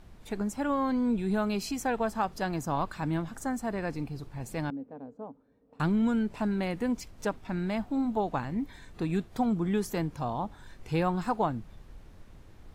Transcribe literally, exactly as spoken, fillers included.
최근 새로운 유형의 시설과 사업장에서 감염 확산 사례가 지금 계속 발생함에 따라서 방문 판매 등 직접 판매, 홍보관, 또 유통 물류센터, 대형 학원,